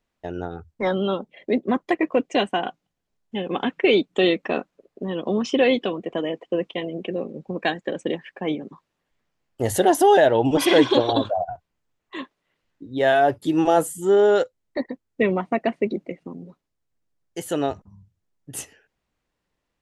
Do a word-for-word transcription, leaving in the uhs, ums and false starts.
やんな。やんの。め全くこっちはさ、なんかまあ、悪意というか、なんか面白いと思ってただやってただけやねんけど、向こうからしたらそれは深いよな。いや、そりゃそうやろ。面白いと思うから。いやー、来ます。でもまさかすぎて、そんな。え、その、